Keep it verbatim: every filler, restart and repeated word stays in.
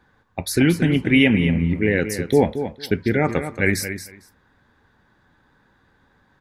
Абсолютно неприемлемым является то, что пиратов арестовывают.